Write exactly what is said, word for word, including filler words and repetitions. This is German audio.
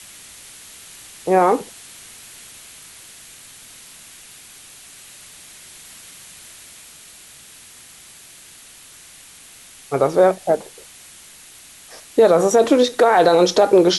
Ja. Na, das wäre fett. Ja, das ist natürlich geil. Dann anstatt ein